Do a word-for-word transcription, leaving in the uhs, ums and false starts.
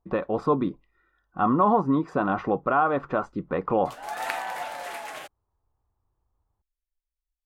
tie osoby. A mnoho z nich sa našlo práve v časti peklo.